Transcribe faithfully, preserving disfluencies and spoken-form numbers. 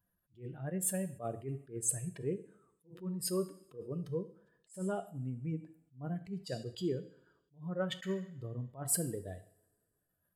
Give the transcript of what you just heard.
ᱜᱮᱞ ᱟᱨᱮ ᱥᱟᱭ ᱵᱟᱨᱜᱮᱞ ᱯᱮ ᱥᱟᱹᱦᱤᱛ ᱨᱮ ᱩᱯᱚᱱᱤᱥᱚᱫᱽ ᱯᱨᱚᱵᱚᱱᱫᱷᱚ ᱥᱟᱞᱟᱜ ᱩᱱᱤ ᱢᱤᱫ ᱢᱟᱨᱟᱴᱷᱤ ᱪᱟᱸᱫᱳᱠᱤᱭᱟᱹ ᱢᱚᱦᱟᱨᱟᱥᱴᱨᱚ ᱫᱷᱚᱨᱚᱢ ᱯᱟᱨᱥᱟᱞ ᱞᱮᱫᱟᱭ᱾